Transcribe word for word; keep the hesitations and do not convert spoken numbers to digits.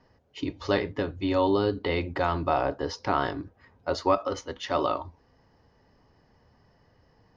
He played the viola da gamba at this time, as well as the cello.